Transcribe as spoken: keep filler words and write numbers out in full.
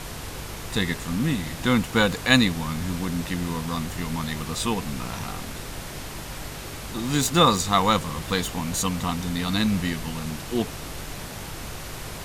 Take it from me, don't bet anyone who wouldn't give you a run for your money with a sword in their hand. This does, however, place one sometimes in the unenviable and awkward